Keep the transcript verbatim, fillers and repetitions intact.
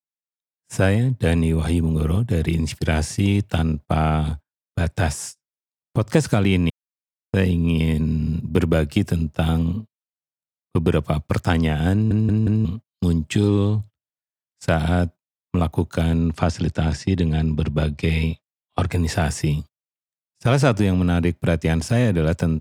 Saya Dani Wahyu Munggoro dari Inspirasi Tanpa Batas. Podcast kali ini saya ingin berbagi tentang beberapa pertanyaan muncul saat melakukan fasilitasi dengan berbagai organisasi. Salah satu yang menarik perhatian saya adalah tentang